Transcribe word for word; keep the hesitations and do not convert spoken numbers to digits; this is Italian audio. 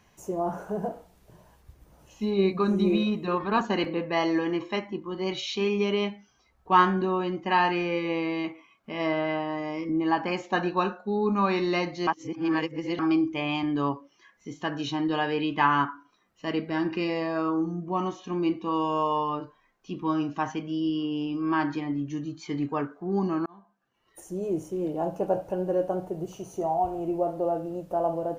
Sì, Sì, condivido, però sarebbe bello in effetti poter scegliere quando entrare eh, nella testa di qualcuno e leggere se se sta mentendo, se sta dicendo la verità. Sarebbe anche un buono strumento tipo in fase di, immagina, di giudizio di qualcuno, no? sì, sì, anche per prendere tante decisioni riguardo la vita lavorativa.